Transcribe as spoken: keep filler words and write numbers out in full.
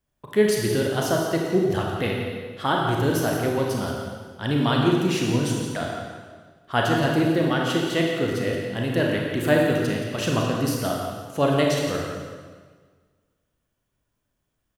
Pockets भितर आसात ते खूब धाकटे, हात भितर सारके वचनात, आनी मागीर ती शिंवण सुट्टा. हाचेखातीर तें मातशें चॅक करचें आनी तें रॅक्टिफाय करचें अशें म्हाका दिसता, फॉर नॅक्स्ट प्रॉडक्ट.